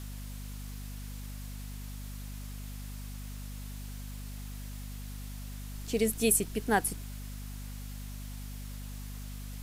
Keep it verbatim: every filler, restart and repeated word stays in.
Через десять-пятнадцать